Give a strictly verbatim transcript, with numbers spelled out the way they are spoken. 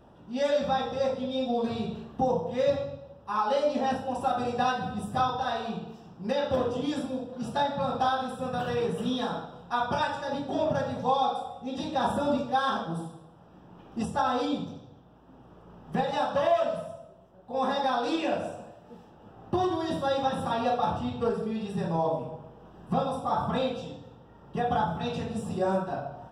E ele vai ter que me engolir, porque a lei de responsabilidade fiscal está aí. Nepotismo está implantado em Santa Terezinha. A prática de compra de votos, indicação de cargos, está aí. Vereadores com regalias. Tudo isso aí vai sair a partir de dois mil e dezenove. Vamos para frente, que é para frente é que se anda.